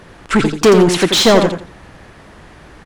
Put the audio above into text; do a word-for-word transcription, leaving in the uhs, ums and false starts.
Pretty doings for children.